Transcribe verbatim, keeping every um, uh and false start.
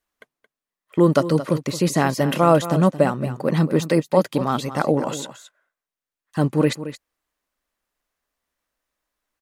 Lunta tuprutti sisään sen raoista nopeammin kuin hän pystyi potkimaan sitä ulos. Hän puristi